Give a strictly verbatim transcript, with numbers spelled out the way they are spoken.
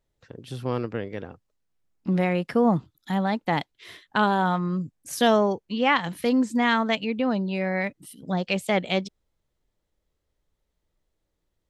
I just want to bring it up. Very cool. I like that. Um, so yeah, things now that you're doing, you're like I said,